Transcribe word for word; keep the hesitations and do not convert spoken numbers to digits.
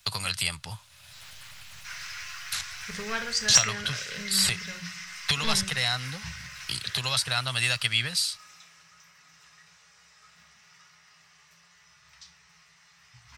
con el tiempo. ¿Y tú guardas el o sea, lo, tú, el sí. Tú lo vas mm. creando, y tú lo vas creando a medida que vives.